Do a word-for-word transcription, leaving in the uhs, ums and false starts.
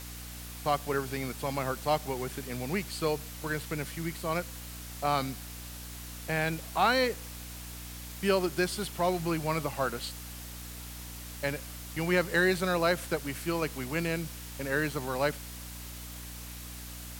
talk about everything that's on my heart, talk about with it in one week. So we're going to spend a few weeks on it. Um, and I feel that this is probably one of the hardest. And you know, we have areas in our life that we feel like we win in, and areas of our life